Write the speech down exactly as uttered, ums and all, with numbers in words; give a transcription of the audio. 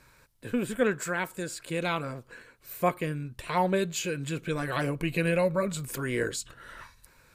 Who's going to draft this kid out of fucking Talmadge and just be like, I hope he can hit home runs in three years?